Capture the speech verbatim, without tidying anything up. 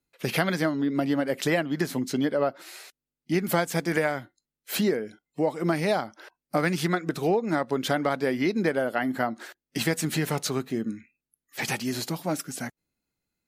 Vielleicht kann mir das ja mal jemand erklären, wie das funktioniert, aber jedenfalls hatte der viel, wo auch immer her. Aber wenn ich jemanden betrogen habe und scheinbar hat er jeden, der da reinkam, ich werde es ihm vierfach zurückgeben. Vielleicht hat Jesus doch was gesagt.